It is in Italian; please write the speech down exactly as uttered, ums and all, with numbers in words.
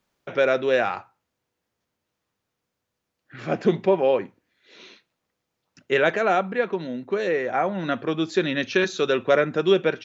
per A due A. Fate un po' voi. E la Calabria comunque ha una produzione in eccesso del quarantadue per